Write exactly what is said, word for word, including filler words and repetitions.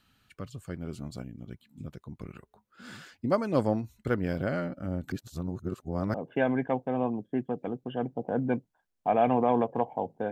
Bardzo fajne rozwiązanie na, taki, na taką porę roku. I mamy nową premierę. كريستوفر نوف جرس جوانا في امريكا وكندا والمكسيك والثلاث مش عارف هتقدم على انه دوله تروحها وبتاع